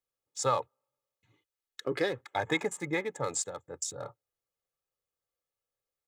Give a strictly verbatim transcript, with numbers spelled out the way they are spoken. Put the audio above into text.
So Okay. I think it's the Gigaton stuff that's, uh